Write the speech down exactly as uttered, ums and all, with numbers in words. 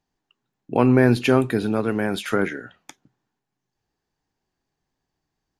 One man's junk is another man's treasure.